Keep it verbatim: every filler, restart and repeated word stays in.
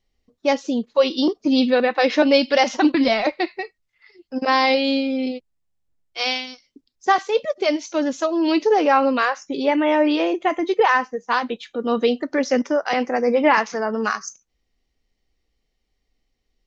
Que assim, foi incrível, eu me apaixonei por essa mulher. Mas é, tá sempre tendo exposição muito legal no MASP e a maioria é entrada de graça, sabe? Tipo, noventa por cento a entrada é de graça lá no MASP.